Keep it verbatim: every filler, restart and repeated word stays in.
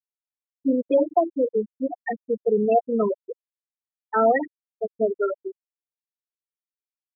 Intenta seducir a su primer novio, ahora sacerdote.